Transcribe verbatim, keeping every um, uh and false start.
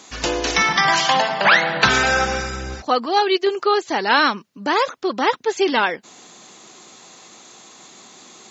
خوږو اوریدونکو سلام. برق په برق پسې لاړ.